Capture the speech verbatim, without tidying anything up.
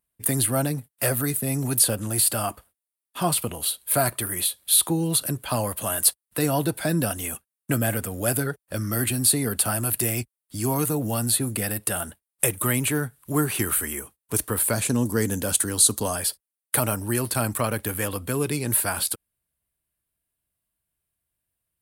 things running, everything would suddenly stop. Hospitals, factories, schools, and power plants, they all depend on you. No matter the weather, emergency, or time of day, you're the ones who get it done. At Grainger, we're here for you with professional-grade industrial supplies. Count on real-time product availability and fast